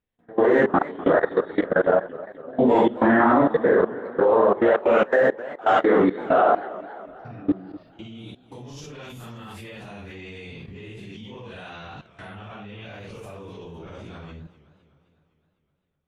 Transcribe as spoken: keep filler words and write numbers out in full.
¿Y cómo se organiza una fiesta de, de este tipo tras una pandemia que ha destrozado todo prácticamente?